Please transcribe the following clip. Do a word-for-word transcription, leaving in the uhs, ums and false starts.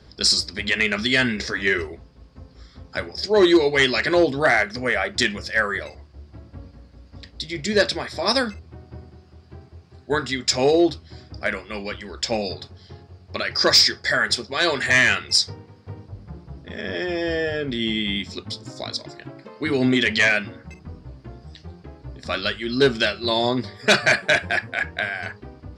This is the beginning of the end for you. I will throw you away like an old rag the way I did with Ariel. Did you do that to my father? Weren't you told? I don't know what you were told, but I crushed your parents with my own hands. And he flips and flies off again. We will meet again. If I let you live that long.